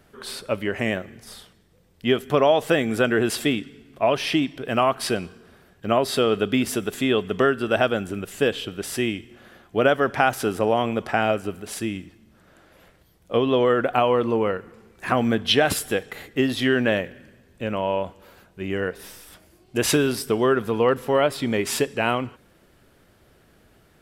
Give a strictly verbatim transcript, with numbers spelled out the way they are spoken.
works of your hands. You have put all things under his feet, all sheep and oxen, and also the beasts of the field, the birds of the heavens, and the fish of the sea, whatever passes along the paths of the sea. O Lord, our Lord, how majestic is your name in all the earth. This is the word of the Lord for us. You may sit down.